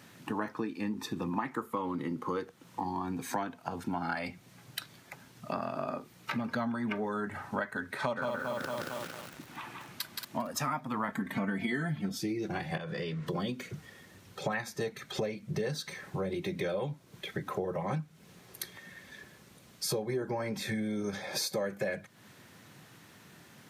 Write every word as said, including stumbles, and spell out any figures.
directly into the microphone input on the front of my uh, Montgomery Ward record cutter. On the top of the record cutter here, you'll see that I have a blank plastic plate disc ready to go to record on. So we are going to start that.